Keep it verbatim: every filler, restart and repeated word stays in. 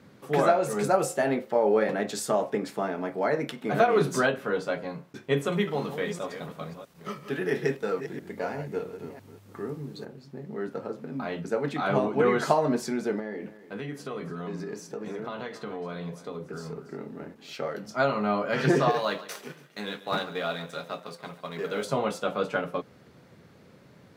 Because I was because I was standing far away and I just saw things flying. I'm like, why are they kicking? I thought onions? It was bread for a second. Hit some people in the face. That was kind of funny. Did it hit the the guy, the, the groom? Is that his name? Where's the husband? I, is that what you call? I, what do you was, call them as soon as they're married? I think it's still a groom. Is it it's still a groom? In the context of a wedding, it's still a groom. It's still a groom, right? Shards. I don't know. I just saw like, and it fly into the audience. I thought that was kind of funny, yeah. But there was so much stuff I was trying to focus.